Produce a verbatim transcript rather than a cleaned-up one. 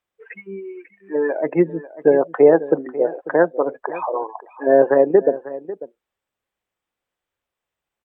في أجهزة قياس قياس درجة الحرارة غالبا